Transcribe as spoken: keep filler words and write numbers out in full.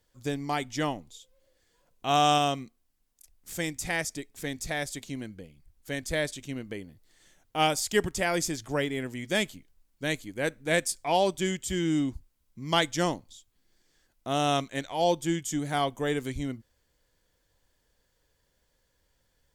than Mike Jones. Um, fantastic, fantastic human being. Fantastic human being. Uh, Skipper Talley says, great interview. Thank you. Thank you. That That's all due to Mike Jones um, and all due to how great of a human